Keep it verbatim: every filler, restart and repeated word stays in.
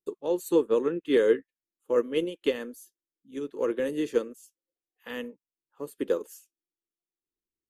also volunteered for many camps, youth organizations, and hospitals.